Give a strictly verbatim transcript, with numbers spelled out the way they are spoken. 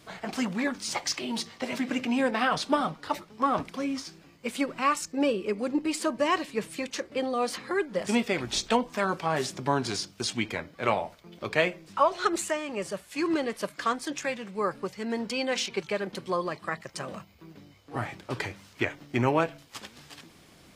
and play weird sex games that everybody can hear in the house. Mom, cover, Mom, please. If you ask me, it wouldn't be so bad if your future in-laws heard this. Do me a favor, just don't therapize the Burnses this weekend at all, okay? All I'm saying is a few minutes of concentrated work with him and Dina, she could get him to blow like Krakatoa. Right, okay, yeah. You know what?